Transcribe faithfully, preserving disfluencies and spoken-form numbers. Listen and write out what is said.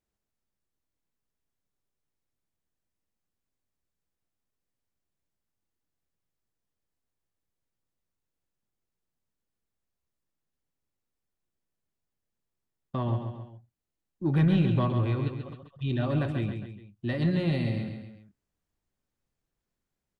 اه، وجميل برضه، هي وجهة نظر جميلة. اقول لك ليه؟ لان